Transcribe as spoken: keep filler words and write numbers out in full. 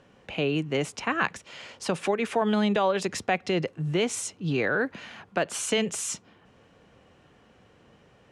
pay this tax. So forty-four million dollars expected this year, but since